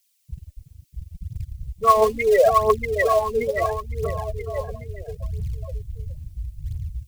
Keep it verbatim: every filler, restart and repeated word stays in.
Oh yeah, oh yeah, oh yeah, oh yeah.